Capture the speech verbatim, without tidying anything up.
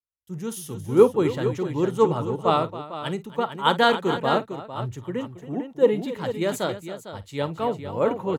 तुज्यो सगळ्यो पयशांच्यो गरजो भागोवपाक आनी तुका आदार करपाक आमचेकडेन खूब तरेचीं खातीं आसात हाची आमकां व्हड खोस.